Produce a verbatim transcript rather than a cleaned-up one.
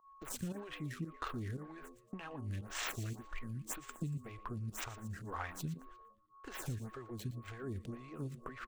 The snow is usually clear, with now and then a slight appearance of thin vapor in the southern horizon. This, however, was invariably of brief